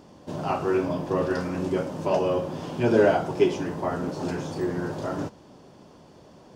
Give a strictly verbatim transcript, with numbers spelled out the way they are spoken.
operating loan program, and then you have to follow, you know, their application requirements and their security requirements.